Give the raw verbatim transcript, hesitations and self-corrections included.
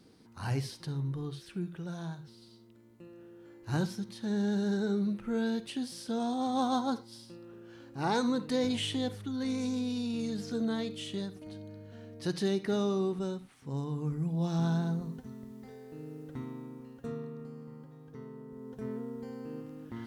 I stumble through glass as the temperature soars, and the day shift leaves the night shift to take over for a while.